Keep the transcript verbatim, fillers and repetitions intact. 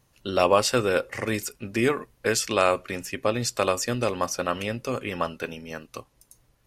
La base de Red Deer es la principal instalación de almacenamiento y mantenimiento.